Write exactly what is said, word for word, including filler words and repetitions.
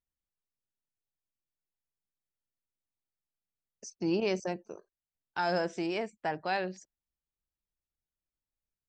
Sí, exacto. Así es, tal cual.